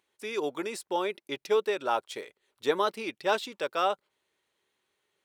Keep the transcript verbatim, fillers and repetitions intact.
વસ્તી ઓગણીસ પોઈન્ટ ઇઠ્યોતેર લાખ છે, જેમાંથી ઇઠ્યાસી ટકા